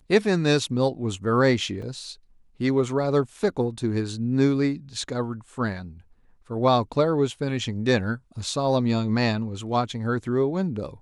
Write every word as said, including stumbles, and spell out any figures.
If in this Milt was veracious, he was rather fickle to his newly discovered friend, for while Claire was finishing dinner, a solemn young man was watching her through a window.